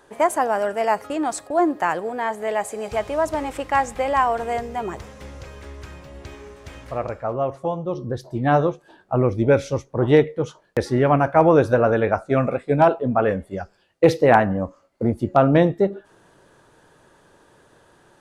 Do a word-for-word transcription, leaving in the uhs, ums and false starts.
Salvador de Lací nos cuenta algunas de las iniciativas benéficas de la Orden de Malta. Para recaudar fondos destinados a los diversos proyectos que se llevan a cabo desde la Delegación Regional en Valencia. Este año, principalmente,